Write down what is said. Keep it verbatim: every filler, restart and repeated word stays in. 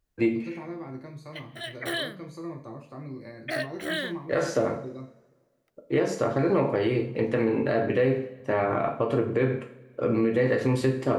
دي. ضحكت عليها بعد كام سنة، انت انت بقالك كام سنة ما بتعرفش تعمل، يعني انت بقالك كام سنة معمول يا عليك اسطى، الضحك ده؟ يا اسطى خلينا واقعيين، انت من بدايه آه، فتره بيب، من بدايه ألفين وستة